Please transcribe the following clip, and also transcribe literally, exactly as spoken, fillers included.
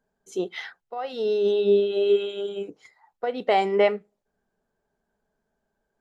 Sì, poi poi dipende.